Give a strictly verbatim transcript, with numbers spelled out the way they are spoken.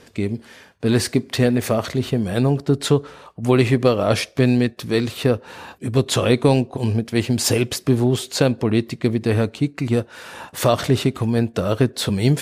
geben, weil es gibt hier eine fachliche Meinung dazu, obwohl ich überrascht bin, mit welcher Überzeugung und mit welchem Selbstbewusstsein Politiker wie der Herr Kickl hier fachliche Kommentare zum Impfen